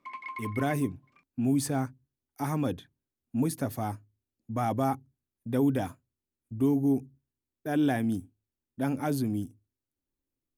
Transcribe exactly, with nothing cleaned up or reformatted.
Ibrahim, Musa, Ahmad, Mustapha, Baba, Dauda, Dogo, Ɗanlami, Ɗan Azumi.